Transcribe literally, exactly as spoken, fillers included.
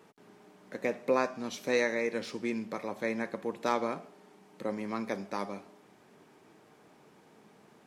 Aquest plat no es feia gaire sovint per la feina que portava, però a mi m'encantava.